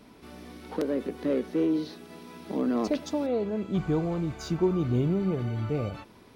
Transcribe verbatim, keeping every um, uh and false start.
where they could pay fees or not. 최초에는 이 병원이 직원이 네 명이었는데